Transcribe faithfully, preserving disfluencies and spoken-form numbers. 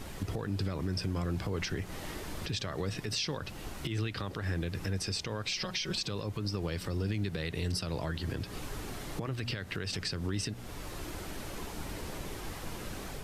important developments in modern poetry. To start with, it's short, easily comprehended, and its historic structure still opens the way for living debate and subtle argument. One of the characteristics of recent